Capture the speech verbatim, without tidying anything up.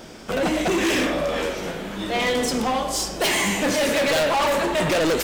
And some halts. You've got to look